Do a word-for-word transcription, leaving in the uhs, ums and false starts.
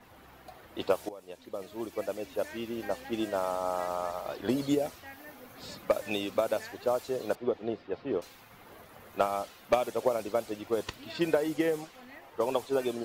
itakuwa ni akiba nzuri kwenda mechi ya pili nafikiri na Libya. Ba, ni baada ya siku chache inapigwa Tunisia sio? Na bado itakuwa na advantage kwetu. Kishinda hii game tutakwenda kucheza game